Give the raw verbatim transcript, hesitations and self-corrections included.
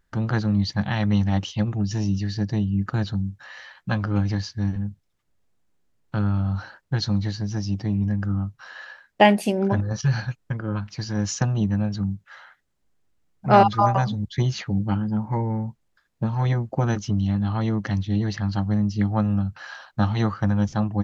跟各种女生暧昧来填补自己就是对于各种那个就是呃各种就是自己对于那个单亲吗？可能是那个就是生理的那种哦，满足的那种追求吧，然后然后又过了几年，然后又感觉又想找个人结婚了，然后又和那个张柏